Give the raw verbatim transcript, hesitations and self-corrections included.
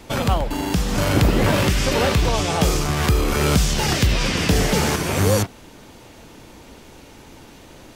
好，这么来撞啊！